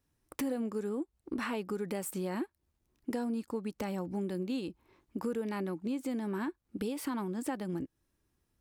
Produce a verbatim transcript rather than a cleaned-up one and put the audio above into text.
धोरोमगुरु भाई गुरदासजीआ गावनि कबितायाव बुंदों दि गुरु नानकनि जोनोमा बे सानावनो जादोंमोन।